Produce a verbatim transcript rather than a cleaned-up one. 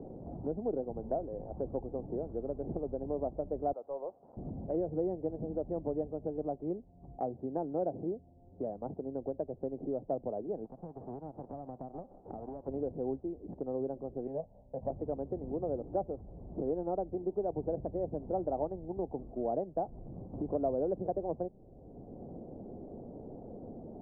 no es muy recomendable hacer focus on Sion. Yo creo que eso lo tenemos bastante claro todos. Ellos veían que en esa situación podían conseguir la kill, al final no era así, y además teniendo en cuenta que Fénix iba a estar por allí, en el caso de que se hubieran acercado a matarlo, habría tenido ese ulti, y es que no lo hubieran conseguido en prácticamente ninguno de los casos. Se vienen ahora en Team Liquid a pulsar esta calle central, Dragón en uno con cuarenta, y con la W, fíjate cómo Fénix